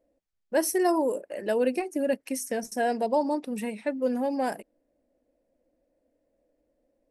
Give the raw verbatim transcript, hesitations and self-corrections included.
بس لو لو رجعتِ وركزتِ مثلًا باباه ومامته مش هيحبوا إن هُم